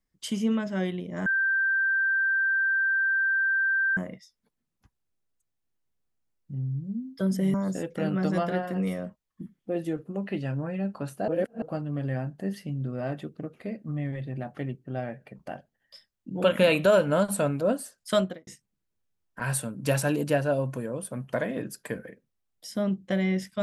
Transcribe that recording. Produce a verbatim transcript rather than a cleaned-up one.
muchísimas habilidades. Entonces más, de pronto es más más, entretenido. Pues yo como que ya me voy a ir a acostar. Pero cuando me levante, sin duda, yo creo que me veré la película a ver qué tal. Porque Bueno, hay dos, ¿no? ¿Son dos? son tres. Ah, son, ya salí, ya salió, pues yo, son tres, que Son tres